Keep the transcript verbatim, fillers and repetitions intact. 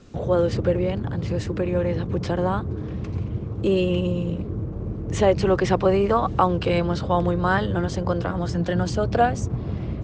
jugado súper bien, han sido superiores a Puigcerdá y se ha hecho lo que se ha podido, aunque hemos jugado muy mal, no nos encontrábamos entre nosotras